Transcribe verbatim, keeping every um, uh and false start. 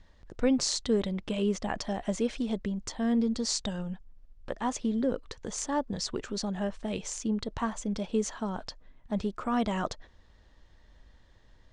The prince stood and gazed at her as if he had been turned into stone, but as he looked, the sadness which was on her face seemed to pass into his heart, and he cried out,